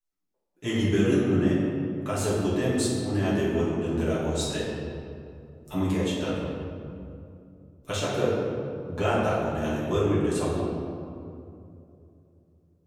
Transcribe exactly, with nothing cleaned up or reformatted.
eliberându-ne ca să putem spune adevărul în dragoste. Am încheiat citatul. Așa că, gata cu neadevărurile sau cu